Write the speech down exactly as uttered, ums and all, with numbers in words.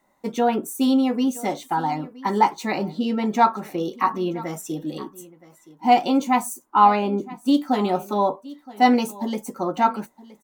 The Joint Senior Research Fellow and Lecturer in Human Geography at the University of Leeds. Her interests are in decolonial thought, feminist political geography,